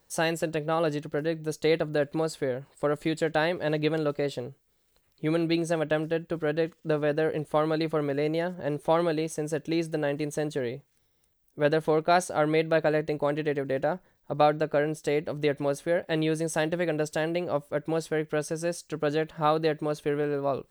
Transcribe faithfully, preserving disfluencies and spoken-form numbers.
science and technology to predict the state of the atmosphere for a future time and a given location. Human beings have attempted to predict the weather informally for millennia and formally since at least the nineteenth century. Weather forecasts are made by collecting quantitative data about the current state of the atmosphere and using scientific understanding of atmospheric processes to project how the atmosphere will evolve.